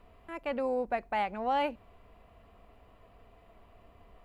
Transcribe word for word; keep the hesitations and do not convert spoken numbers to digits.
หน้าแกดูแปลกๆนะเว้ย